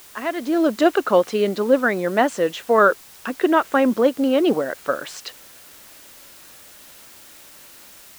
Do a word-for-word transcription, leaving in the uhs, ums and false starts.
I had a deal of difficulty in delivering your message, for I could not find Blakeney anywhere at first.